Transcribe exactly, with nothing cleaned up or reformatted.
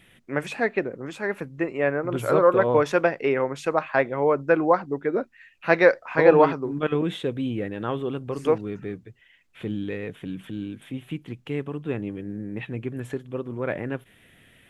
مفيش حاجه كده، مفيش حاجه في الدنيا، يعني انا مش قادر بالظبط اقول لك هو اه. شبه ايه، هو مش شبه حاجه، هو ده لوحده كده، حاجه حاجه هو مل- لوحده. ملهوش شبيه يعني. انا عاوز اقول لك برضو بالظبط. ب... ب... ب... في ال... في ال... في ال... في في تريكايه برضو يعني، من ان احنا جبنا سيره برضو الورق عنب.